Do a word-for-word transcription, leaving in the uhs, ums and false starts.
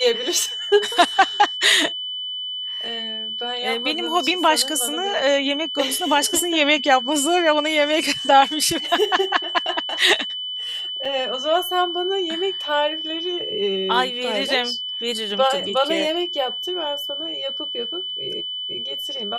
diyebilirsin. Ee, ben E, Benim yapmadığım için hobim sanırım bana başkasını e, değil. yemek konusunda başkasının yemek yapması ve ona yemek dermişim. Ee, o zaman sen bana yemek tarifleri Ay, e, veririm, paylaş. veririm Ba- tabii bana ki. yemek yaptır, ben sana yapıp yapıp e, getireyim.